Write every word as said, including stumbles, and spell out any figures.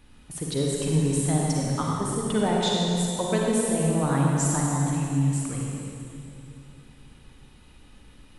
Messages can be sent in opposite directions over the same line simultaneously.